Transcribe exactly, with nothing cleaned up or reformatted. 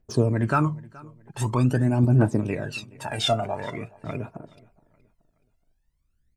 sudamericano, se pueden tener ambas nacionalidades. O sea, eso no lo veo bien, la verdad.